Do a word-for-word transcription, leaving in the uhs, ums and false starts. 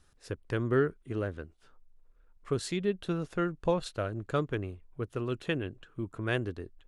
September eleventh. Proceeded to the third posta in company with the lieutenant who commanded it.